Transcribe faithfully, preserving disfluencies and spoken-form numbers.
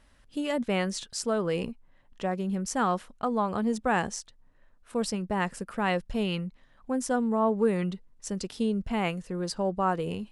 He advanced slowly, dragging himself along on his breast, forcing back the cry of pain when some raw wound sent a keen pang through his whole body.